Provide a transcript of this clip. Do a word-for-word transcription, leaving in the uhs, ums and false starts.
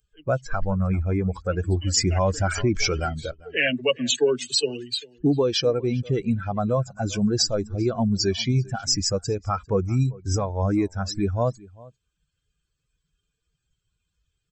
و توانایی‌های مختلف حوثی‌ها تخریب شدند. او با اشاره به اینکه این حملات از جمله سایت‌های آموزشی، تأسیسات پهپادی، زاغه‌های تسلیحات